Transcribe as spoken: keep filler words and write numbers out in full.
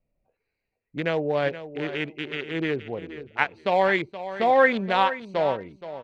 You know what? It, it, it, it is what it is. I, sorry, sorry, not sorry.